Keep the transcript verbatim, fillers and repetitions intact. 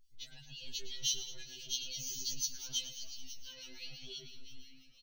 Join the International Refugee Assistance Project, I R A P.